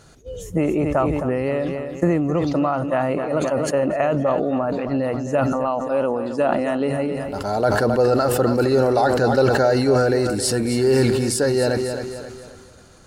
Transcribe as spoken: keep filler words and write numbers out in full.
sidii ii taaqadeeyeen sidii murugta maartay ay la qabsadeen aad baa u mahadcelinaya jazakallahu khayr wa jazaa ayaan leeyahay dhaqaale ka badan afar milyan oo lacagta dalka ayuu helay isagii ehelkiisa ayana